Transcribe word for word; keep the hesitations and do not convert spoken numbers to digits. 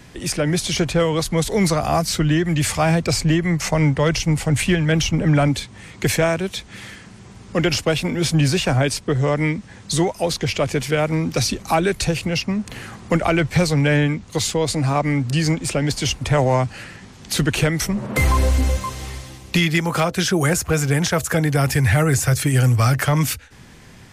Islamistischer Terrorismus, unsere Art zu leben, die Freiheit, das Leben von Deutschen, von vielen Menschen im Land gefährdet. Und entsprechend müssen die Sicherheitsbehörden so ausgestattet werden, dass sie alle technischen und alle personellen Ressourcen haben, diesen islamistischen Terror zu bekämpfen. Die demokratische U S-Präsidentschaftskandidatin Harris hat für ihren Wahlkampf